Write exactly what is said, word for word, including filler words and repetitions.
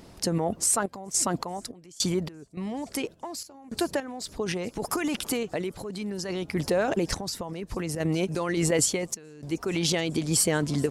cinquante cinquante ont décidé de monter ensemble totalement ce projet pour collecter les produits de nos agriculteurs, les transformer pour les amener dans les assiettes des collégiens et des lycéens d'Île-de-France.